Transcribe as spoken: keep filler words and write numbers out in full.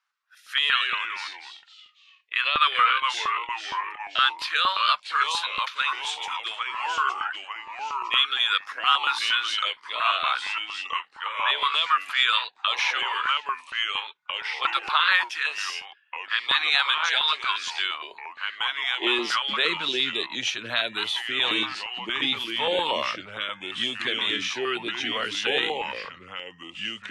feelings. In other words, until a person clings to the Word, namely the promises of God, they will never feel assured. What the pietists and many evangelicals do is they believe that you should have this feeling before you can be assured that you are saved.